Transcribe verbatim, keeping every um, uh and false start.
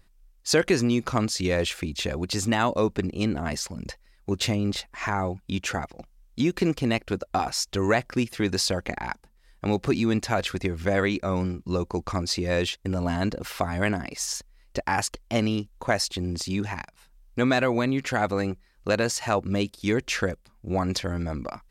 Circa's new concierge feature, which is now open in Iceland, will change how you travel. You can connect with us directly through the Circa app, and we'll put you in touch with your very own local concierge in the land of fire and ice to ask any questions you have. No matter when you're traveling, let us help make your trip one to remember.